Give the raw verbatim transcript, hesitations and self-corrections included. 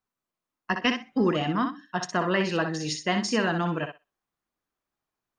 Aquest teorema estableix l'existència de nombres reals.